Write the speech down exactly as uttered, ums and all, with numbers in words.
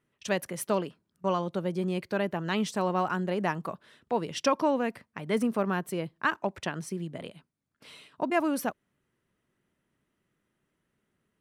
Švédske stoly. Volalo to vedenie, ktoré tam nainštaloval Andrej Danko. Povieš čokoľvek, aj dezinformácie a občan si vyberie. Objavujú sa